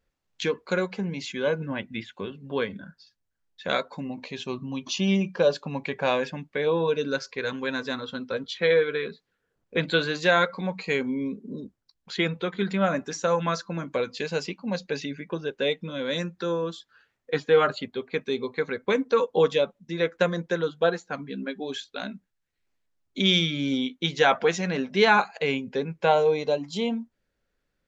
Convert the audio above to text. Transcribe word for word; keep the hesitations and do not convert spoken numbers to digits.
Yo creo que en mi ciudad no hay discos buenas. O sea, como que son muy chicas, como que cada vez son peores, las que eran buenas ya no son tan chéveres. Entonces ya como que mm, mm, siento que últimamente he estado más como en parches así como específicos de tecno, eventos, este barcito que te digo que frecuento, o ya directamente los bares también me gustan. Y, y ya pues en el día he intentado ir al gym,